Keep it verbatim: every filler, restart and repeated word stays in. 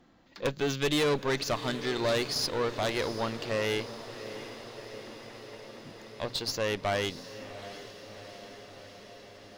If this video breaks a hundred likes, or if I get one K, I'll just say by